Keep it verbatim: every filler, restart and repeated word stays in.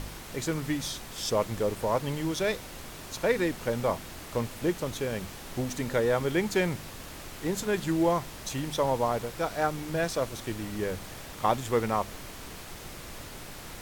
Eksempelvis sådan gør du forretning i U S A, tre D-printer, konflikthåndtering, boost din karriere med LinkedIn, internetjura, teamsamarbejde. Der er masser af forskellige uh, gratis webinarer.